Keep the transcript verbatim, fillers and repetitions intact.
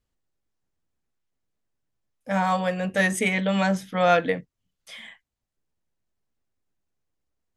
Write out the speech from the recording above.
Ah, bueno, entonces sí es lo más probable.